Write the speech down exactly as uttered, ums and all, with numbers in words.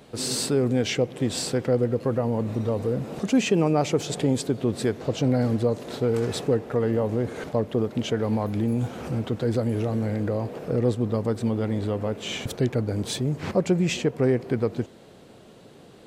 Również środki z Krajowego Programu Odbudowy. Oczywiście no, nasze wszystkie instytucje, poczynając od spółek kolejowych, portu lotniczego Modlin, tutaj zamierzamy go rozbudować, zmodernizować w tej kadencji. Oczywiście projekty dotyczące